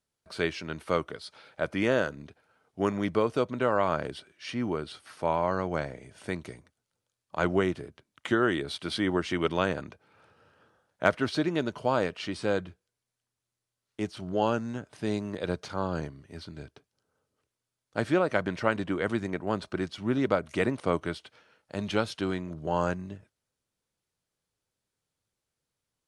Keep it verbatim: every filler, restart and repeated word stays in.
relaxation and focus. At the end, when we both opened our eyes, she was far away, thinking. I waited, curious to see where she would land. After sitting in the quiet, she said, "It's one thing at a time, isn't it? I feel like I've been trying to do everything at once, but it's really about getting focused and just doing one